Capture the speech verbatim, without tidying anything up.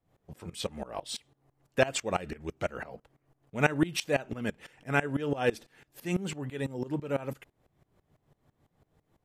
from somewhere else. That's what I did with BetterHelp. When I reached that limit and I realized things were getting a little bit out of